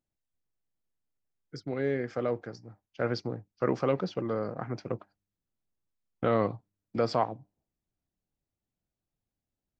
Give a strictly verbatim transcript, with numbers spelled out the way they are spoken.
اسمه ايه فلوكس ده؟ مش عارف اسمه ايه، فاروق فلوكس ولا احمد فلوكس؟ اه، ده صعب.